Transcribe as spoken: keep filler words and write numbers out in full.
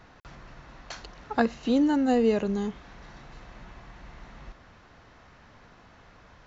афина наверное